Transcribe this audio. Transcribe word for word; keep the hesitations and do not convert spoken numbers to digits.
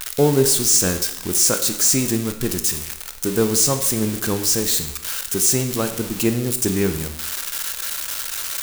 All this was said with such exceeding rapidity that there was something in the conversation that seemed like the beginning of delirium.